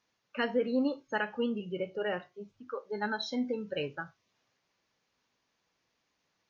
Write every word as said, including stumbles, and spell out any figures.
Caserini sarà quindi il direttore artistico della nascente impresa.